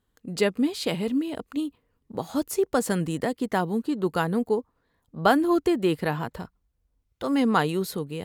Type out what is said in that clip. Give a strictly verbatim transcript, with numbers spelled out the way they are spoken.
जब मैं शहर में अपनी बहुत सी पसंदीदा किताबों की दुकानों को बंद होते देख रहा था तो मैं मायूस हो गया।